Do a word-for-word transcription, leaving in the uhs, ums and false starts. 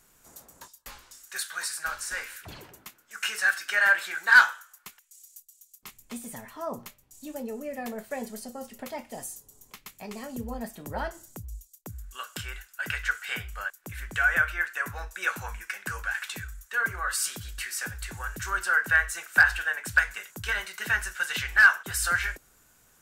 This place is not safe. You kids have to get out of here now! This is our home. You and your weird armor friends were supposed to protect us. And now you want us to run? Look, kid, I get your pain, but if you die out here, there won't be a home you can go back to. There you are, C D two seven two one. Droids are advancing faster than expected. Get into defensive position now. Yes, Sergeant?